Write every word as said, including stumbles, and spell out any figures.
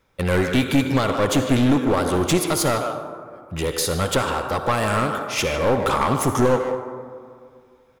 Penalty kick मारपाची पिल्लूक वाजोवचीच आसा. जॅक्सनाच्या हातापांयांक शेळो घाम फुटलो.